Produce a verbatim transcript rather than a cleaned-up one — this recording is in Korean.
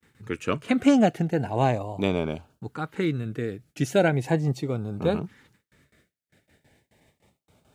그렇죠. 캠페인 같은 데 나와요. 네네네. 뭐 카페에 있는데 뒷사람이 사진 찍었는데 uh-huh.